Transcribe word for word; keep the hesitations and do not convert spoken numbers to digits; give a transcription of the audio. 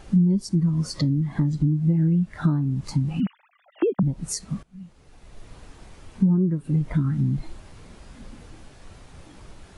Miss Dalston has been very kind to me, admitted slowly. Wonderfully kind.